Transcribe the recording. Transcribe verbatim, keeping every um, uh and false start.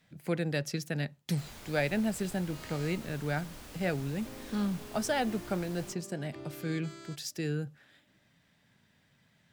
få den der tilstand af, du, du er i den her tilstand, du er plukket ind, eller du er herude, ikke? Mm. Og så er det, du kommer ind i den tilstand af at føle, du er til stede.